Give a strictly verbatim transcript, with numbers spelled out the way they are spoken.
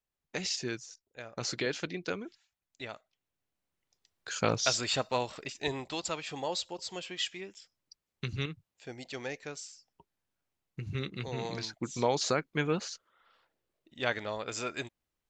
Echt jetzt? Ja, Hast du Geld verdient damit? ja. Also Krass. ich habe auch, ich, in Dota habe ich für Mousebots zum Beispiel gespielt, Mhm, für Meet Your Makers. mhm, mhm. Ist Und gut. Maus sagt mir was. ja, genau. Also in